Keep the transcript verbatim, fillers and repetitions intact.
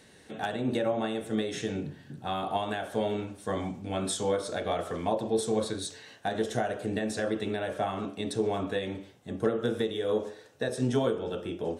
I didn't get all my information uh, on that phone from one source. I got it from multiple sources. I just try to condense everything that I found into one thing and put up a video that's enjoyable to people.